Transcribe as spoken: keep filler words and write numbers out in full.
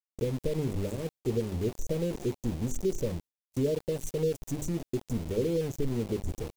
Company লাভ এবং লোকসানের একটি বিশ্লেষণ চেয়ারপারসনের চিঠির একটি বড় অংশ নিয়ে গঠিত।